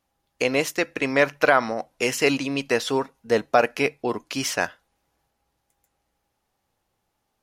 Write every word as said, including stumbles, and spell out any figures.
En este primer tramo es el límite sur del Parque Urquiza.